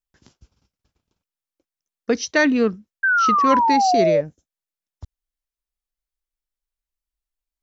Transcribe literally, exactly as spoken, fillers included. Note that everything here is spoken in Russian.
почтальон четвертая серия